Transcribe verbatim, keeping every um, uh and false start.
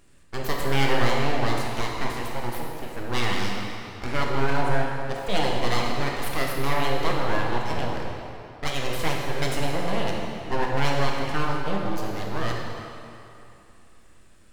And since Amanda and I knew once got pressure seven sixty from Larry, I had moreover the feeling that I could not discuss marrying Deborah with anyone, not even Frank or mentioning her name, or would wrangle up the common England, and they would.